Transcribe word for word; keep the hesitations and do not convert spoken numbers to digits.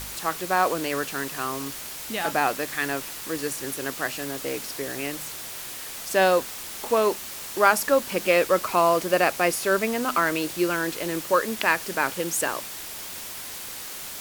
talked about when they returned home. Yeah. About the kind of resistance and oppression that they experienced. So, quote, Roscoe Pickett recalled that by serving in the Army, he learned an important fact about himself.